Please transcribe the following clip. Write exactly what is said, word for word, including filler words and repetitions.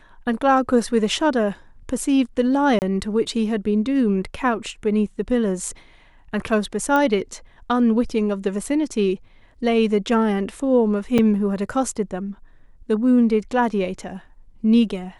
and Glaucus with a shudder perceived the lion to which he had been doomed couched beneath the pillars, and close beside it, unwitting of the vicinity, lay the giant form of him who had accosted them, the wounded gladiator, Niger.